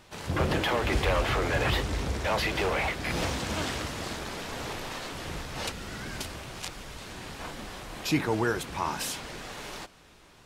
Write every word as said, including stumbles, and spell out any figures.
Put the target down for a minute. How's he doing? Chico, where is Paz?